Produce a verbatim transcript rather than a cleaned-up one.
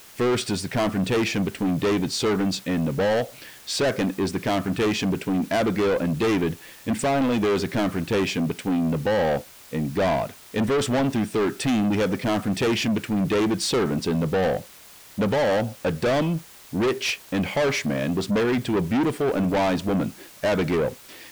First is the confrontation between David's servants and Nabal. Second is the confrontation between Abigail and David. And finally, there is a confrontation between Nabal and God. In verse one through thirteen, we have the confrontation between David's servants and Nabal. Nabal, a dumb, rich, and harsh man, was married to a beautiful and wise woman, Abigail.